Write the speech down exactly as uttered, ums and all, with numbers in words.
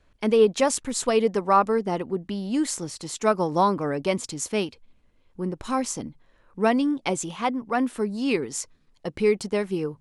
and they had just persuaded the robber that it would be useless to struggle longer against his fate, when the parson, running as he hadn't run for years, appeared to their view.